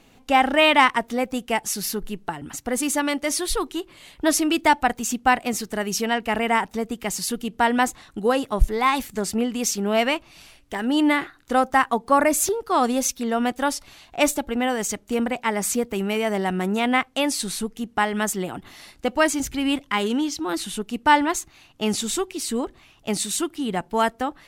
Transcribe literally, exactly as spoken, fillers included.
Carrera Atlética Suzuki Palmas. Precisamente Suzuki nos invita a participar en su tradicional Carrera Atlética Suzuki Palmas Way of Life dos mil diecinueve. Camina, trota o corre cinco o diez kilómetros este primero de septiembre a las siete y media de la mañana en Suzuki Palmas, León. Te puedes inscribir ahí mismo en Suzuki Palmas, en Suzuki Sur, en Suzuki Irapuato